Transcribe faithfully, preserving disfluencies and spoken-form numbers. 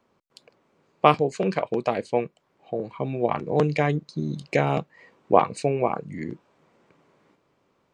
八號風球好大風，紅磡環安街依家橫風橫雨